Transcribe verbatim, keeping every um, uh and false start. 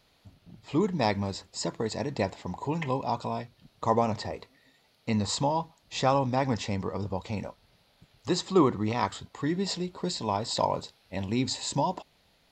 Fluid magmas separates at a depth from cooling low alkali carbonatite in the small, shallow magma chamber of the volcano. This fluid reacts with previously crystallized solids and leaves small